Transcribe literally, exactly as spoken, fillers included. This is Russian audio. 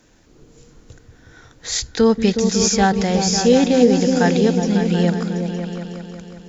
сто пятидесятая серия великолепный век.